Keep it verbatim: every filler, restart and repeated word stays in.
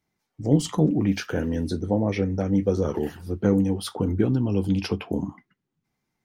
"Wąską uliczkę między dwoma rzędami bazarów wypełniał skłębiony malowniczo tłum."